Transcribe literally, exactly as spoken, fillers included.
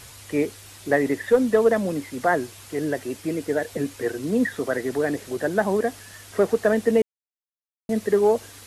que la Dirección de Obra Municipal, que es la que tiene que dar el permiso para que puedan ejecutar las obras, fue justamente en el que entregó